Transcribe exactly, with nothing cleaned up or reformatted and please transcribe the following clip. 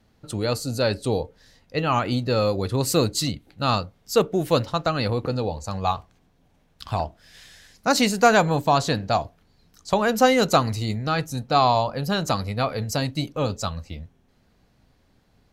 主要是在做 N R E 的委托设计，那这部分它当然也会跟着往上拉。好，那其实大家有没有发现到，从 M 三十一 的涨停，那一直到 M 三十 的涨停到 M 三十一 第二涨停，